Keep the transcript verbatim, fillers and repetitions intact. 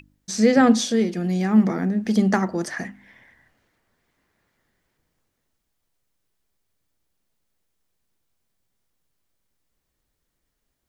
实际上吃也就那样吧，那毕竟大锅菜。